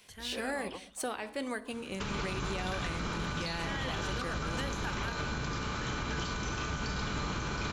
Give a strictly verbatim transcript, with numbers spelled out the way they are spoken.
Tell sure. Me. So I've been working in radio and media as a journalist.